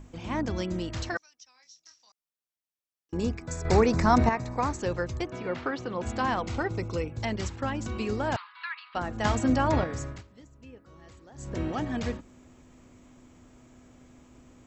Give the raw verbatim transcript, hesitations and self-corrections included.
Handling meet turbocharged performance. Unique, sporty, compact crossover fits your personal style perfectly and is priced below thirty-five thousand dollars. This vehicle has less than one hundred